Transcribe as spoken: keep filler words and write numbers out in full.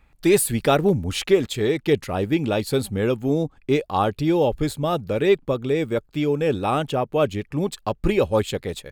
તે સ્વીકારવું મુશ્કેલ છે કે ડ્રાઇવિંગ લાયસન્સ મેળવવું એ આરટીઓ ઓફિસમાં દરેક પગલે વ્યક્તિઓને લાંચ આપવા જેટલું જ અપ્રિય હોઈ શકે છે.